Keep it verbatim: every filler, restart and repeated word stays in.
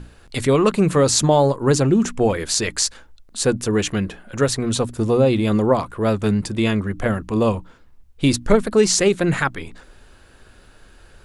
"If you're looking for a small, resolute boy of six," said Sir Richmond, addressing himself to the lady on the rock rather than to the angry parent below, "he's perfectly safe and happy.